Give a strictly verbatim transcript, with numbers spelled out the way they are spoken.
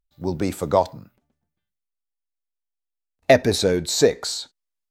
will be forgotten. Episode six.